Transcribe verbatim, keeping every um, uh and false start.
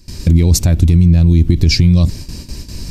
energiaosztályt ugye minden új építésű ingatlan